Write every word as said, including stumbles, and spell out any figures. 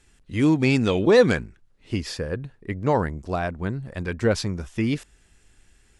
"You mean the women," he said, ignoring Gladwin and addressing the thief.